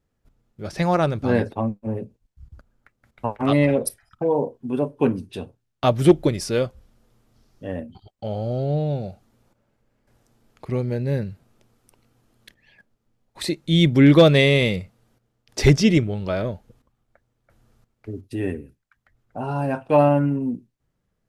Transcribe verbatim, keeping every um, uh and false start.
그러니까 생활하는 네, 방에서. 방에, 아, 방에 어, 무조건 있죠. 아, 무조건 있어요? 예. 어, 그러면은 혹시 이 물건의 재질이 뭔가요? 이제, 아, 약간